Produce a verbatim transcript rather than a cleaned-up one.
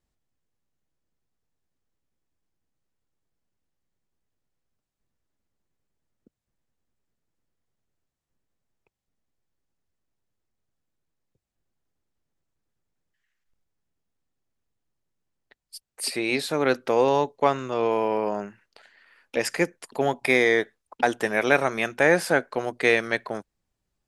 Sí, sobre todo cuando es que como que al tener la herramienta esa, como que me